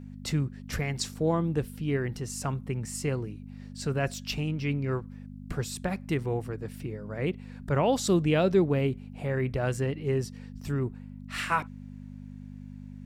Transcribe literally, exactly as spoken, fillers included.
to transform the fear into something silly. So that's changing your perspective over the fear, right? But also the other way Harry does it is through happy